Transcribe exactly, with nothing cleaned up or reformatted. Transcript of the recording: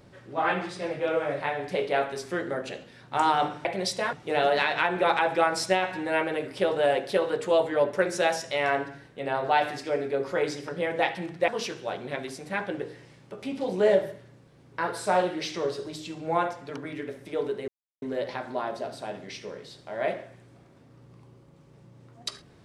Well, I'm just going to go to him and have him take out this fruit merchant. Um, I can establish, you know, I, I'm go, I've gone snapped, and then I'm going to kill the kill the twelve-year-old princess, and you know, life is going to go crazy from here. That can establish your flight and have these things happen. But but people live outside of your stories. At least you want the reader to feel that they live, have lives outside of your stories. All right.